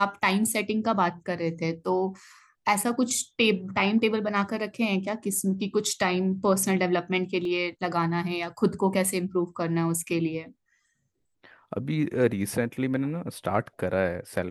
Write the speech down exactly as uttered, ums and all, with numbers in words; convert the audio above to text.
आप time setting का बात कर रहे थे, तो ऐसा कुछ टाइम टेबल बनाकर रखे हैं क्या, किस्म की कुछ टाइम पर्सनल डेवलपमेंट के लिए लगाना है या खुद को कैसे इम्प्रूव करना है उसके लिए? अभी रिसेंटली मैंने ना स्टार्ट करा है सेल्फ